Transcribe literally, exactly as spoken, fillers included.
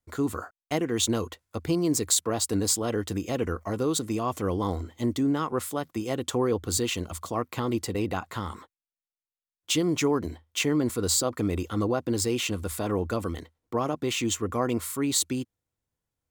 Vancouver. Editor's note: opinions expressed in this letter to the editor are those of the author alone and do not reflect the editorial position of Clark County Today dot com. Jim Jordan, chairman for the subcommittee on the weaponization of the federal government, brought up issues regarding free speech